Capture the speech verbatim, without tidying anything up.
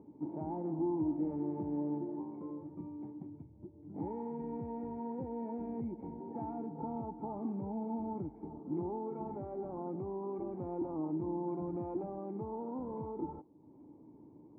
سر بوده ای سر تا پا نور نور و نلا نور و نلا نور و نلا نور